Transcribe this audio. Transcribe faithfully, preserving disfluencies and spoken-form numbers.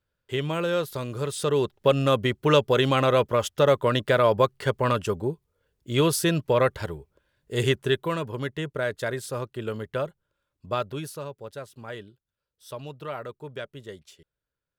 ହିମାଳୟ ସଂଘର୍ଷରୁ ଉତ୍ପନ୍ନ ବିପୁଳ ପରିମାଣର ପ୍ରସ୍ତରକଣିକାର ଅବକ୍ଷେପଣ ଯୋଗୁ ଇଓସିନ୍ ପରଠାରୁ ଏହି ତ୍ରିକୋଣଭୂମିଟି ପ୍ରାୟ ଚାରିଶହ କିଲୋମିଟର ବା ଦୁଇଶହ ପଚାଶ ମାଇଲ ସମୁଦ୍ର ଆଡ଼କୁ ବ୍ୟାପିଯାଇଛି ।